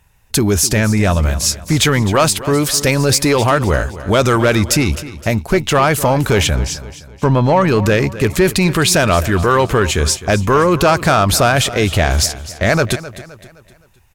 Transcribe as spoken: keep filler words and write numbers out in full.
to withstand the elements, featuring rust-proof stainless steel hardware, weather-ready teak, and quick-dry foam cushions. For Memorial Day, get fifteen percent off your Burrow purchase at burrow dot com slash A cast and up to